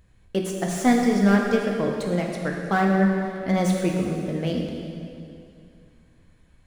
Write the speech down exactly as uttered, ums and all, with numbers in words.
Its ascent is not difficult to an expert climber and has frequently been made.